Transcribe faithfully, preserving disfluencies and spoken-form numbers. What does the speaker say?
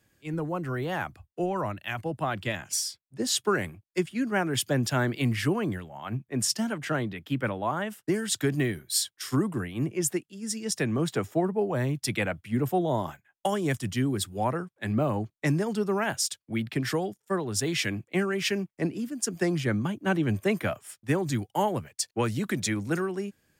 in the Wondery app or on Apple Podcasts. This spring, if you'd rather spend time enjoying your lawn instead of trying to keep it alive, there's good news. TruGreen is the easiest and most affordable way to get a beautiful lawn. All you have to do is water and mow, and they'll do the rest. Weed control, fertilization, aeration, and even some things you might not even think of. They'll do all of it, while you can do literally